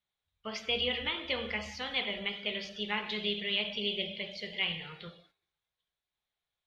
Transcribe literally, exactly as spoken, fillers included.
Posteriormente un cassone permette lo stivaggio dei proiettili del pezzo trainato.